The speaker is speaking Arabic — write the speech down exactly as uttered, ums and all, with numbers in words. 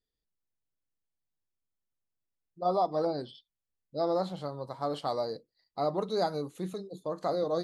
لا لا بلاش. لا بلاش عشان ما تحرش عليا. انا برضو يعني في فيلم اتفرجت عليه قريب